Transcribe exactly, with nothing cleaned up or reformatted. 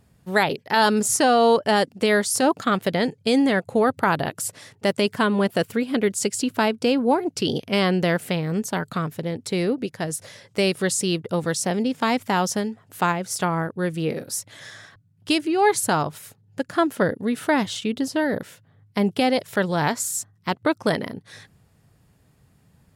Right. Um, so uh, they're so confident in their core products that they come with a three hundred sixty-five day warranty. And their fans are confident, too, because they've received over seventy-five thousand five-star reviews. Give yourself the comfort, refresh you deserve, and get it for less at Brooklinen.